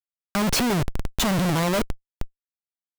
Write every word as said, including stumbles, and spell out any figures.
Round two, Changing Violet.